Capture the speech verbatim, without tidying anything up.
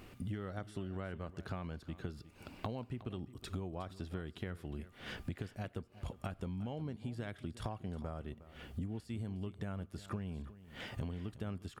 You're absolutely right about the comments, because I want people to to go watch this very carefully, because at the at the moment he's actually talking about it, you will see him look down at the screen, and when he looks down at the screen,